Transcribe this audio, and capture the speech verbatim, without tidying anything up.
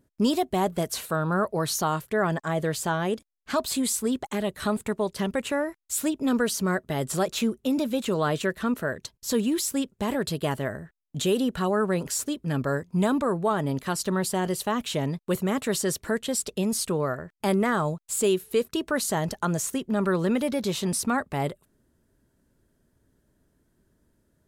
Need a bed that's firmer or softer on either side? Helps you sleep at a comfortable temperature? Sleep Number Smart Beds let you individualize your comfort, so you sleep better together. J D Power ranks Sleep Number number one in customer satisfaction with mattresses purchased in-store. And now, save fifty percent on the Sleep Number Limited Edition Smart Bed.